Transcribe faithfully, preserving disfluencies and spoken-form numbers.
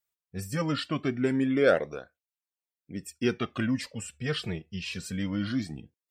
Сделай что-то для миллиарда. Ведь это ключ к успешной и счастливой жизни.